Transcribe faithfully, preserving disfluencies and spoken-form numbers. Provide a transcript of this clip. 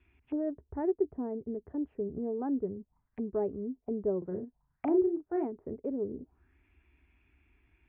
She lived part of the time in the country near London, in Brighton and Dover, and in France and Italy.